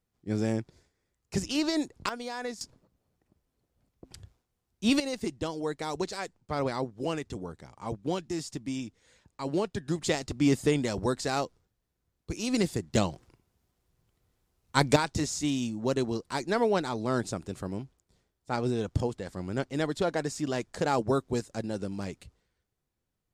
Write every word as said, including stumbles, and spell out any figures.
You know what I'm saying? Because even, I'll be honest, even if it don't work out, which I, by the way, I want it to work out. I want this to be, I want the group chat to be a thing that works out. But even if it don't, I got to see what it will. I, number one, I learned something from him. So I was able to post that from him. And number two, I got to see, like, could I work with another mic?